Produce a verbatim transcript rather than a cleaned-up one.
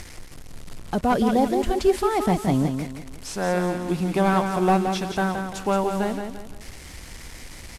About eleven twenty-five, I think. So we can go out for lunch at about twelve then?